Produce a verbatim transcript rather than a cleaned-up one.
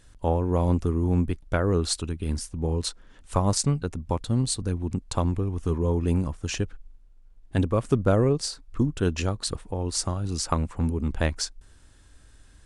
All round the room big barrels stood against the walls, fastened at the bottom so they wouldn't tumble with the rolling of the ship. And above the barrels, pewter jugs of all sizes hung from wooden pegs.